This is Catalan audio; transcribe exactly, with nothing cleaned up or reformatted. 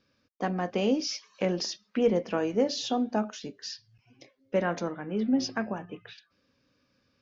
Tanmateix, els piretroides són tòxics per als organismes aquàtics.